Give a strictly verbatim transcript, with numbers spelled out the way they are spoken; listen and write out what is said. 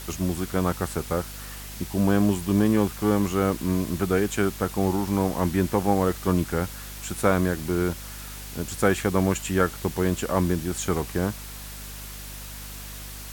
też muzykę na kasetach i ku mojemu zdumieniu odkryłem, że wydajecie taką różną ambientową elektronikę przy całym jakby, przy całej świadomości, jak to pojęcie ambient jest szerokie.